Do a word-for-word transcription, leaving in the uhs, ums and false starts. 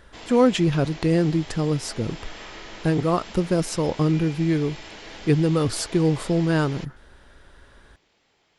Georgie had a dandy telescope and got the vessel under view in the most skillful manner.